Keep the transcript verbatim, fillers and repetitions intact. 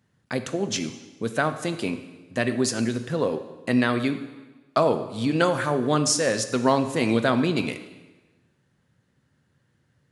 I told you, without thinking, that it was under the pillow, and now you... Oh, you know how one says the wrong thing without meaning it.